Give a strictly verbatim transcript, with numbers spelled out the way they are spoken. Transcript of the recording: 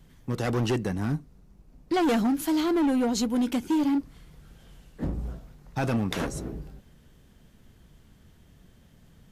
متعب جدا ها؟ لا يهم، فالعمل يعجبني كثيرا. هذا ممتاز.